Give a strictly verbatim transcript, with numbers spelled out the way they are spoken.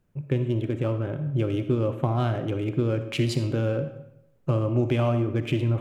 根据你这个脚本有一个方案，有一个执行的呃目标，有个执行的